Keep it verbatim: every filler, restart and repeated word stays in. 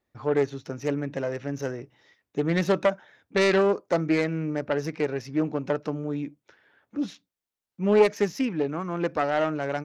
mejore sustancialmente la defensa de de Minnesota, pero también me parece que recibió un contrato muy, pues, muy accesible, ¿no? No le pagaron la gran